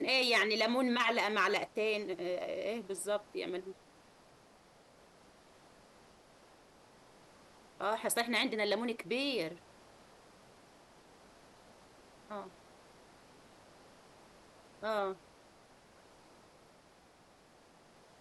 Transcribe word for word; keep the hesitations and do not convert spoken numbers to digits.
ايه يعني ليمون معلقة معلقتين، ايه إيه بالظبط يعمل؟ اه حصل احنا عندنا الليمون كبير. اه. اه.